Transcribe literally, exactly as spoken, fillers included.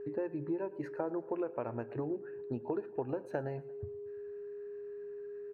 Důležité je vybírat tiskárnu podle parametrů, nikoliv podle ceny.